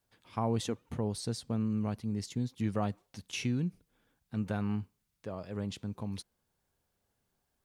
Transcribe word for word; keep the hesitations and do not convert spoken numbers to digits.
How is your process when writing these tunes? Do you write the tune and then the arrangement comes?